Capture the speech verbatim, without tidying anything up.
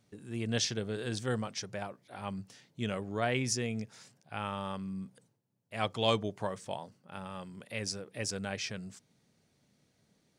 the initiative is very much about, um, you know, raising um, our global profile um, as a as a nation.